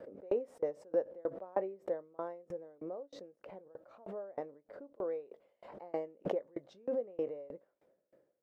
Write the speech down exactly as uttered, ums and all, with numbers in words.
basis so that their bodies, their minds, and their emotions can recover and recuperate and get rejuvenated